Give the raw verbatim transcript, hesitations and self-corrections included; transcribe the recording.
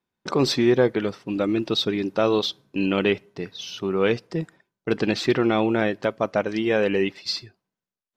Él considera que los fundamentos orientados noreste-suroeste pertenecieron a una etapa tardía del edificio.